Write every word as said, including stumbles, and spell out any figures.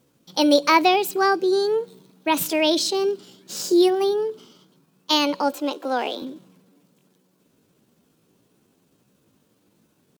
in the other's well-being, restoration, healing, and ultimate glory.